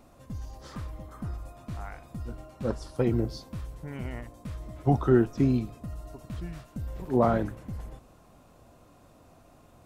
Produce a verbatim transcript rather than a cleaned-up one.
That's famous. Yeah. Booker T. Booker T. Line.